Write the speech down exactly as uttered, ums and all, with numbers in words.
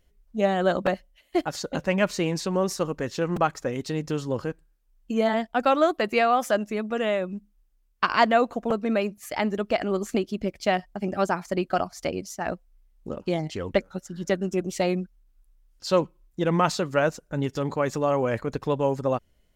Yeah, a little bit. I've, I think I've seen someone took a picture of him backstage and he does look it. Yeah, I got a little video I'll send to you, but um, I, I know a couple of my mates ended up getting a little sneaky picture. I think that was after he got off stage, so well, yeah, joke. Big if you didn't do the same. So you're a massive Red and you've done quite a lot of work with the club over the last